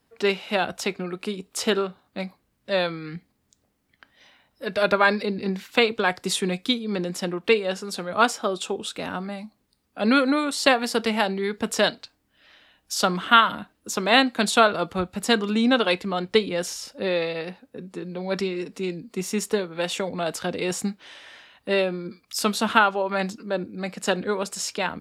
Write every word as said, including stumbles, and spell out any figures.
det her teknologi til, ikke? Øhm, og der var en, en, en fabelagtig synergi med Nintendo D S'en, som jo også havde to skærme, ikke? Og nu, nu ser vi så det her nye patent, som har, som er en konsol, og på patentet ligner det rigtig meget en D S. Øh, det, nogle af de, de, de sidste versioner af tre D S'en, øh, som så har, hvor man, man, man kan tage den øverste skærm